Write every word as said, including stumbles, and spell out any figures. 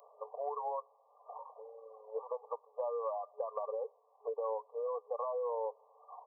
los curvos, y es menos complicado adaptar la red, pero quedó cerrado